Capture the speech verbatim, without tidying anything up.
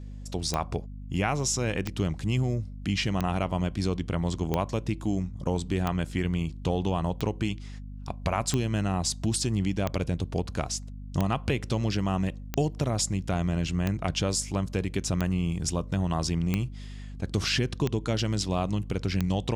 s tou zápo. Ja zase editujem knihu, píšem a nahrávam epizódy pre mozgovú atletiku, rozbiehame firmy Toldo a Notropy a pracujeme na spustení videa pre tento podcast. No a napriek tomu, že máme otrasný time management a čas len vtedy, keď sa mení z letného na zimný, tak to všetko dokážeme zvládnuť, pretože Notropy